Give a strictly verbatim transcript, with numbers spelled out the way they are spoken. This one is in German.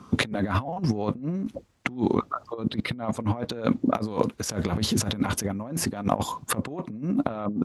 Kinder gehauen wurden, du, also die Kinder von heute, also ist ja, glaube ich, seit den achtziger, neunzigern auch verboten, ähm,